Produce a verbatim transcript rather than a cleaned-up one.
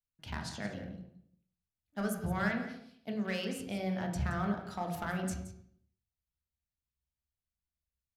cash journey. I was born and raised in a town called Farmington,